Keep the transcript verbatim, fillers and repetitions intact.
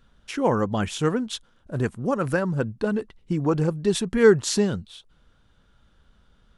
sure of my servants, and if one of them had done it, he would have disappeared since."